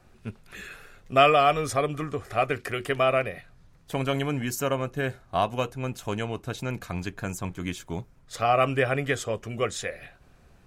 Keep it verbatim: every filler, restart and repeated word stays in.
날 아는 사람들도 다들 그렇게 말하네. 청장님은 윗사람한테 아부 같은 건 전혀 못하시는 강직한 성격이시고 사람 대하는 게 서툰 걸세.